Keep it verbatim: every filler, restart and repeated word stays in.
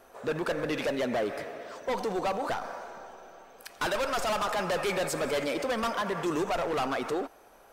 dan bukan pendidikan yang baik. Waktu buka-buka, adapun masalah makan daging dan sebagainya itu memang ada dulu para ulama itu